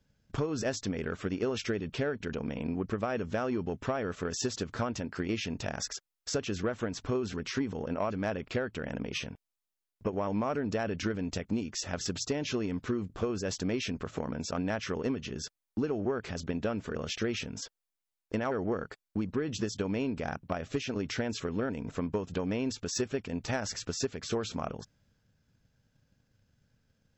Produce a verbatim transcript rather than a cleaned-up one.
Pose Estimator for the illustrated character domain would provide a valuable prior for assistive content creation tasks, such as reference pose retrieval and automatic character animation. But while modern data-driven techniques have substantially improved pose estimation performance on natural images, little work has been done for illustrations. In our work, we bridge this domain gap by efficiently transfer learning from both domain-specific and task-specific source models.